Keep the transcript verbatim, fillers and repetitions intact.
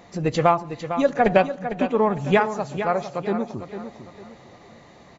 de ceva, El care dă tuturor viața, suflare și toate lucrurile.